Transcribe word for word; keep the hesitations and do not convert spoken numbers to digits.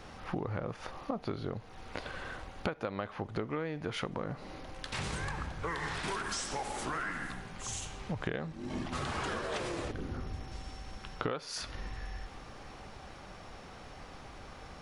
Full health. Hát ez jó. Petem meg fog dögleni, de se baj. Oké. Okay. Kösz.